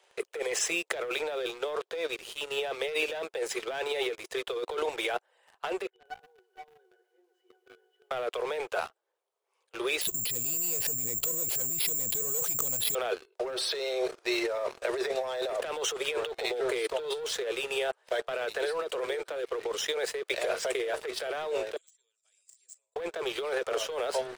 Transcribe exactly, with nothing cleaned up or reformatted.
Tennessee, Carolina del Norte, Virginia, Maryland, Pensilvania y el Distrito de Columbia han declarado a la tormenta. Luis Uccellini es el director del Servicio Meteorológico Nacional. Estamos viendo como que todo se alinea para tener una tormenta de proporciones épicas que afectará a un cincuenta millones de personas